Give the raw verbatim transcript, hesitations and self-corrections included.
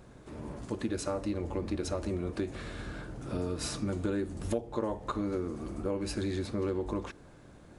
Po té desáté nebo kolem té desáté minuty jsme byli o krok, dalo by se říct, že jsme byli o krok